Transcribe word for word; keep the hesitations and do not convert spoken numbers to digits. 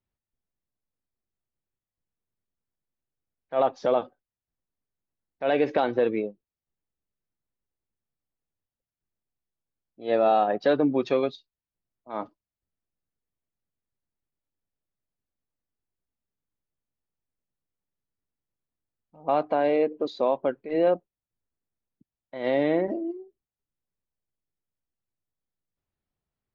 सड़क सड़क। सड़क इसका आंसर भी है। ये भाई, चलो तुम पूछो कुछ। हाँ। हाथ आए तो सौ फटे जब। हैं?